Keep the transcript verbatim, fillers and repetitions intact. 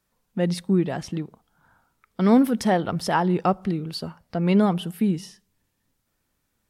hvad de skulle i deres liv. Og nogen fortalte om særlige oplevelser, der mindede om Sofies.